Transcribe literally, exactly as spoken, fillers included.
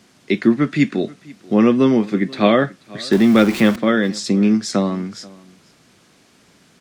A group of people, one of them with a guitar, are sitting by the campfire and singing songs.